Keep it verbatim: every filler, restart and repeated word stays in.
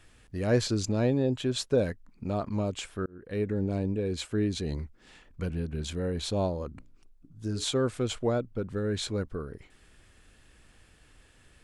The ice is nine inches thick, not much for eight or nine days freezing, but it is very solid. The surface wet but very slippery.